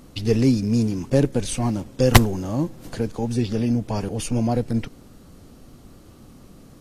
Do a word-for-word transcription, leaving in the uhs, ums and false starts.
de lei minim per persoană per lună. Cred că optzeci de lei nu pare o sumă mare pentru